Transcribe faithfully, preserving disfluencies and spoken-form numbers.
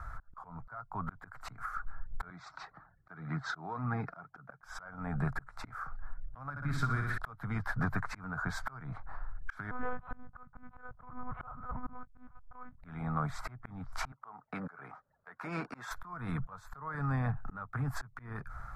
хонкаку детектив, то есть традиционный ортодоксальный детектив. Он описывает тот вид детективных историй, что является не только литературным жанром, но и в той или иной степени типом игры. Такие истории построены на принципе